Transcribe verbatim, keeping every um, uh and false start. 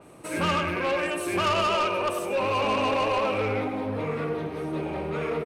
Sacro il sacro suol